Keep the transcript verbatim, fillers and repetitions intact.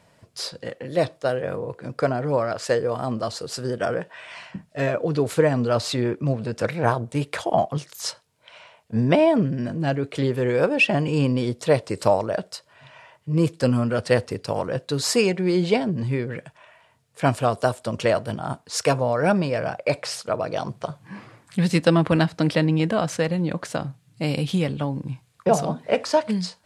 lättare att kunna röra sig och andas och så vidare. Och då förändras ju modet radikalt. Men när du kliver över sen in i trettiotalet, nittonhundratrettiotalet, då ser du igen hur framförallt aftonkläderna ska vara mera extravaganta. För tittar man på en aftonklänning idag så är den ju också eh, hel lång. Ja, så. Exakt. Mm.